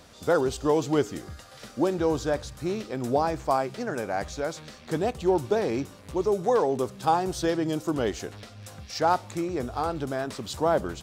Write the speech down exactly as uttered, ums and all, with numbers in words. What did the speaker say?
Veris grows with you. Windows X P and Wi-Fi internet access connect your bay with a world of time-saving information. ShopKey and on-demand subscribers